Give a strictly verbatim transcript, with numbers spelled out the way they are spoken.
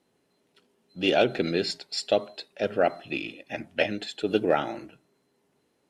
The alchemist stopped abruptly and bent to the ground.